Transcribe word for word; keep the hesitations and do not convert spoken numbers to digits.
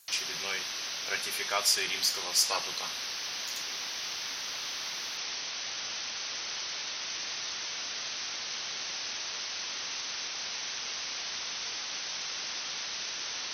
очередной ратификации Римского статута.